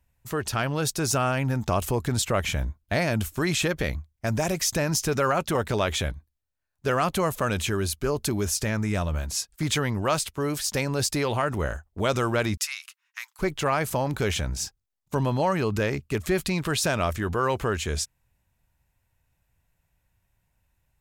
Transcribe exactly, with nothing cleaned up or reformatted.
For timeless design and thoughtful construction, and free shipping, and that extends to their outdoor collection. Their outdoor furniture is built to withstand the elements, featuring rust-proof stainless steel hardware, weather-ready teak, and quick-dry foam cushions. For Memorial Day, get fifteen percent off your Burrow purchase